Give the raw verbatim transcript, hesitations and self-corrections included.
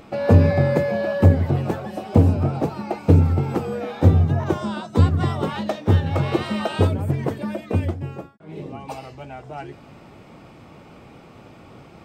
اللهم ربنا بارك